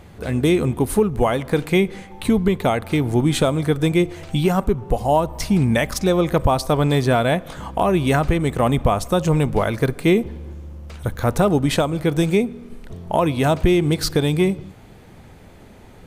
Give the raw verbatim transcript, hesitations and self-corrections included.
अंडे उनको full boil करके क्यूब में काट के वो भी शामिल कर देंगे। यहाँ पे बहुत ही नेक्स्ट लेवल का पास्ता बनने जा रहा है। और यहाँ पे मैकरोनी पास्ता जो हमने बॉयल करके रखा था वो भी शामिल कर देंगे और यहाँ पे मिक्स करेंगे।